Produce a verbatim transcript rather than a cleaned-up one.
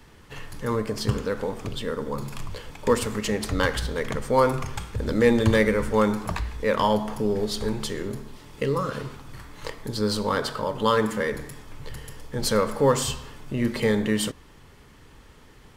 And we can see that they're going from zero to one. Of course, if we change the max to negative one and the min to negative one, it all pulls into a line. And so this is why it's called line fade. And so, of course, you can do some